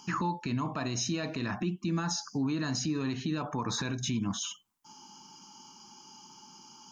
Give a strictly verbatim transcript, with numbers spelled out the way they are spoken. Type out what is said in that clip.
dijo que no parecía que las víctimas hubieran sido elegidas por ser chinos.